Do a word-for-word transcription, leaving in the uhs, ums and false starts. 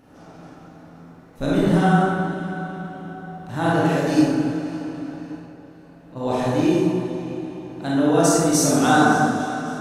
فمنها هذا الحديث، وهو حديث النواس بن سمعان